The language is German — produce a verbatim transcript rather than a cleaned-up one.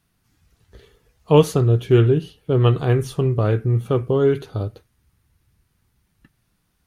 Außer natürlich, wenn man eins von beiden verbeult hat.